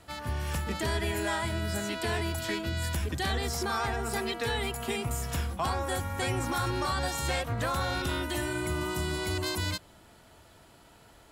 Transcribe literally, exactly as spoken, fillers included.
Your dirty lies and your dirty treats, your dirty smiles and your dirty kicks, all the things my mother said don't do.